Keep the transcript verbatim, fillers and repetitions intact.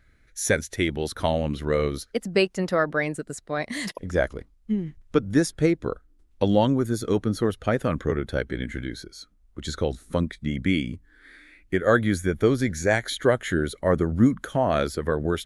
Sets tables, columns, rows. It's baked into our brains at this point. Exactly. Mm. But this paper, along with this open source Python prototype it introduces, which is called FuncDB, it argues that those exact structures are the root cause of our worst